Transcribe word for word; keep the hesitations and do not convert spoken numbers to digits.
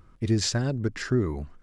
It is sad but true.